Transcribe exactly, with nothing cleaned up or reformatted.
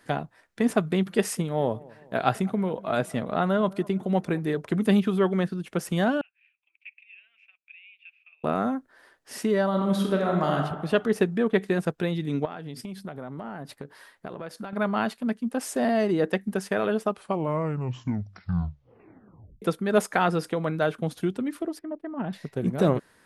Cara, pensa bem, porque assim, ó, é, assim como eu, assim, ah, não, porque tem como aprender, porque muita gente usa o argumento do tipo assim, ah, lá, se ela não estuda gramática. Você já percebeu que a criança aprende linguagem sem estudar gramática? Ela vai estudar gramática na quinta série, e até a quinta série ela já sabe falar, e não sei o quê. As primeiras casas que a humanidade construiu também foram sem matemática, tá ligado? Então,